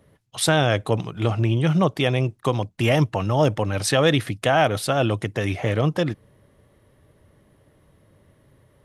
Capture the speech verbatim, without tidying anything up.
O sea, como los niños no tienen como tiempo, ¿no? De ponerse a verificar. O sea, lo que te dijeron te,